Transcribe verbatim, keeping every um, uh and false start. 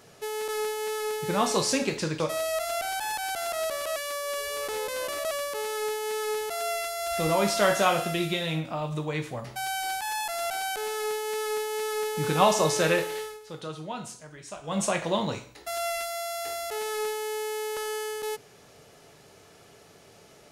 You can also sync it to the... So it always starts out at the beginning of the waveform. You can also set it so it does once every cycle, one cycle only.